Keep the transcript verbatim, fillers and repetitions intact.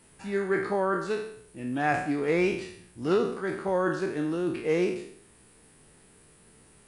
Matthew records it in Matthew eight. Luke records it in Luke eight.